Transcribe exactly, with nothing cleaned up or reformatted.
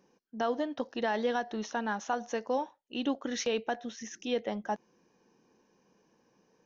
Dauden tokira ailegatu izana azaltzeko, hiru krisi aipatu zizkieten katedradunei.